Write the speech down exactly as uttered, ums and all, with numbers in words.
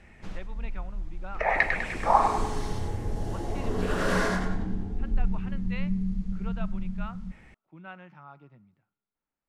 대부분의 경우는 우리가 어떻게 좀 한다고 하는데 그러다 보니까 고난을 당하게 됩니다.